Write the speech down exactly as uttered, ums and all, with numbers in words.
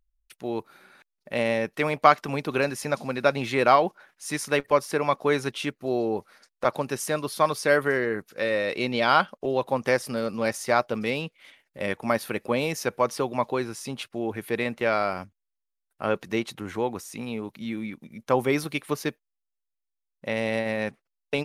tipo, é, tem um impacto muito grande assim na comunidade em geral, se isso daí pode ser uma coisa tipo, tá acontecendo só no server é, N A ou acontece no, no S A também, é, com mais frequência, pode ser alguma coisa assim, tipo, referente a, a update do jogo, assim, e, e, e, e talvez o que, que você é, tem